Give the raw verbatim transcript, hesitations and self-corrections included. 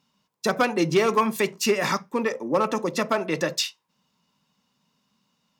capanɗe jeegom fecce e hakkunde wonata ko capanɗe tati.